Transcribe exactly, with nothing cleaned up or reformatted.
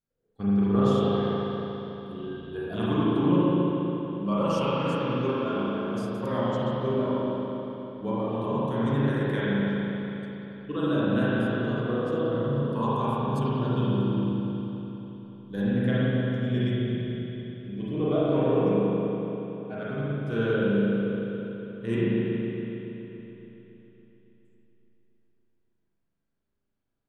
كنت برشح ال... انا كل بطوله برشح ناس من الدور الاول، ناس تتفرج على ماتشات الدور الاول وابقى متوقع مين اللي هيكمل. البطوله اللي قبلها اللي خدتها الرابطه انا كنت متوقع فرنسا تتقدم البطوله لان كانت تقيله جدا. البطوله بقى المره دي انا كنت آه، ايه.